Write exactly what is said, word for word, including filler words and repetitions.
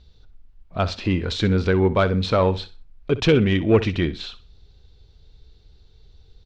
asked he as soon as they were by themselves. "Tell me what it is."